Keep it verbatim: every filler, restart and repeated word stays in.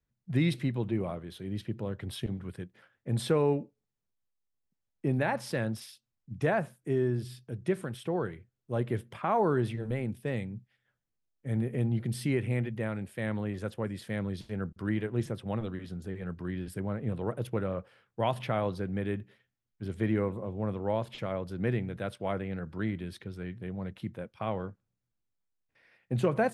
These people do, obviously. These people are consumed with it. And so in that sense, death is a different story. Like if power is your main thing, and, and you can see it handed down in families, that's why these families interbreed. At least that's one of the reasons they interbreed, is they want to, you know, the, that's what uh, Rothschilds admitted. There's a video of, of one of the Rothschilds admitting that that's why they interbreed, is because they, they want to keep that power. And so if that's